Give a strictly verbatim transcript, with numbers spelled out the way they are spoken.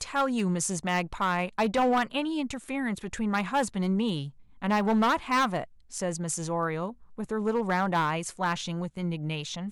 tell you, Missus Magpie, I don't want any interference between my husband and me, and I will not have it," says Missus Oriole, with her little round eyes flashing with indignation.